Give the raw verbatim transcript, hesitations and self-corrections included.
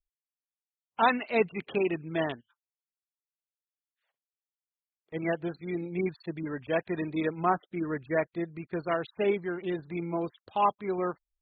uneducated men. And yet this view needs to be rejected. Indeed, it must be rejected because our Savior is the most popular